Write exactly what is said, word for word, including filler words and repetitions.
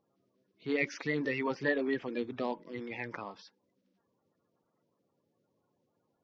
He exclaimed that he was led away from the dock in handcuffs.